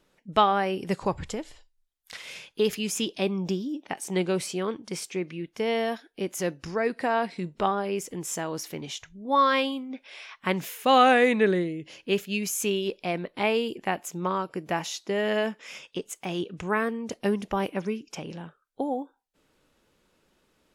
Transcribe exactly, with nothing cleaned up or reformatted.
by the cooperative. If you see N D, that's négociant, distributeur. It's a broker who buys and sells finished wine. And finally, if you see M A, that's marque d'acheteur. It's a brand owned by a retailer. Or